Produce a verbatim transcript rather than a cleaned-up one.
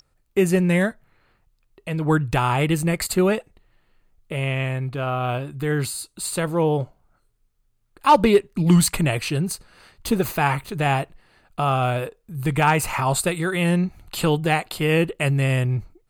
is in there, and the word died is next to it. And uh, there's several, albeit loose connections, to the fact that uh, the guy's house that you're in killed that kid and then